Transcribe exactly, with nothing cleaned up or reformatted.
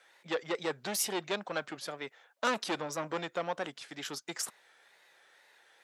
Il y a il y a il y a deux Cyril Gann qu'on a pu observer. Un qui est dans un bon état mental et qui fait des choses extra